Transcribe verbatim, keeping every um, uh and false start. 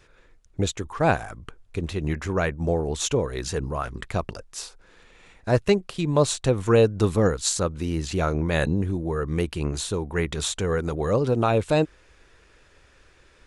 Mister Crab continued to write moral stories in rhymed couplets. I think he must have read the verse of these young men who were making so great a stir in the world, and I fancy